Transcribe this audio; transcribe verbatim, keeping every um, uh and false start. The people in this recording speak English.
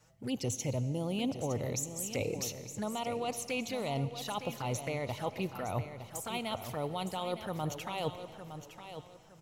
We just hit a million orders stage. No matter what stage you're in, Shopify's there to help you grow. Sign up for a one dollar per month trial.